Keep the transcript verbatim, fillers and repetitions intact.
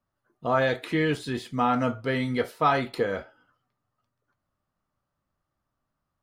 I accuse this man of being a faker.